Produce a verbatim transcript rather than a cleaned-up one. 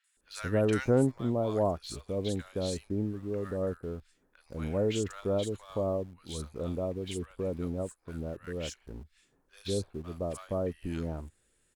As I returned from my walk, the southern sky seemed to grow darker, and later stratus cloud was undoubtedly spreading up from that direction. This was about five p.m.